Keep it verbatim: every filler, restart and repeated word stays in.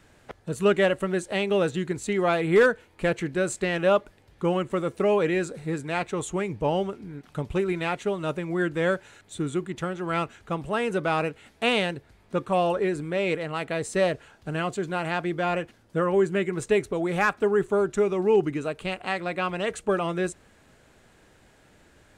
Let's look at it from this angle. As you can see right here, catcher does stand up, going for the throw. It is his natural swing. Boom, completely natural, nothing weird there. Suzuki turns around, complains about it, and the call is made. And like I said, announcer's not happy about it. They're always making mistakes, but we have to refer to the rule because I can't act like I'm an expert on this.